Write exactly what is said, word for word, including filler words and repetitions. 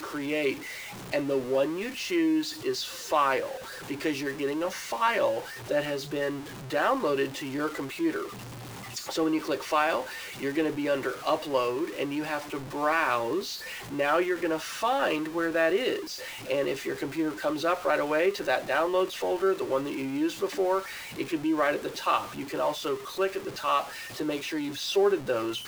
create, and the one you choose is file, because you're getting a file that has been downloaded to your computer. So when you click File, you're going to be under Upload, and you have to browse. Now you're going to find where that is. And if your computer comes up right away to that Downloads folder, the one that you used before, it could be right at the top. You can also click at the top to make sure you've sorted those